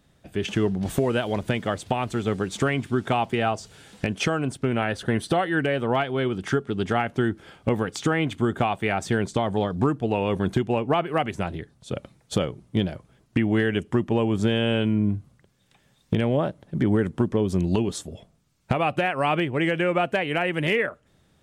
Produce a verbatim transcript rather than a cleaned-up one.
Fish Tour. But before that, I want to thank our sponsors over at Strange Brew Coffee House and Churn and Spoon Ice Cream. Start your day the right way with a trip to the drive-thru over at Strange Brew Coffee House here in Starkville, or at Brupolo over in Tupelo. Robbie, Robbie's not here, so so you know, be weird if Brupolo was in. You know what? It'd be weird if Brupolo was in Louisville. How about that, Robbie? What are you gonna do about that? You're not even here.